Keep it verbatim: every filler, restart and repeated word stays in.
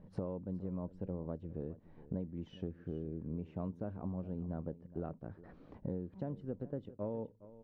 co będziemy obserwować w najbliższych miesiącach, a może i nawet latach. Chciałem Cię zapytać o